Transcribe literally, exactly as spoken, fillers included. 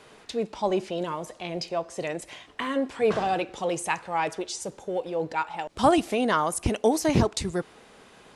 with polyphenols, antioxidants and prebiotic polysaccharides which support your gut health. Polyphenols can also help to